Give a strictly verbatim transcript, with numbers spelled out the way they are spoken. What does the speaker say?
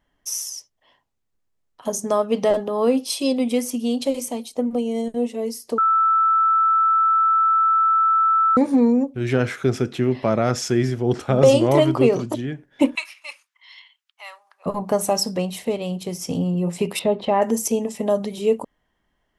às nove da noite e no dia seguinte, às sete da manhã, eu já estou. Uhum, Eu já acho cansativo parar às seis e voltar às bem nove do outro tranquilo. dia. É um cansaço bem diferente, assim. E eu fico chateada, assim, no final do dia.